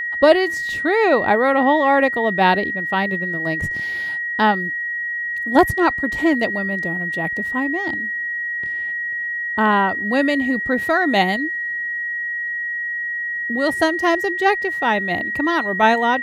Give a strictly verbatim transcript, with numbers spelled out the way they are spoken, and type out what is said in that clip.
But it's true. I wrote a whole article about it. You can find it in the links. Um, let's not pretend that women don't objectify men. Uh, women who prefer men will sometimes objectify men. Come on, we're biologically